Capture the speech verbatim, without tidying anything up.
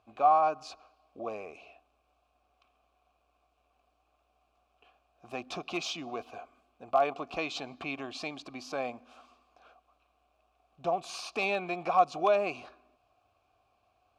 God's way. They took issue with him. And by implication, Peter seems to be saying, don't stand in God's way.